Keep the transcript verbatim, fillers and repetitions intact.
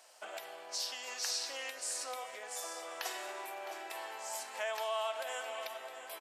진실 속에서 세월은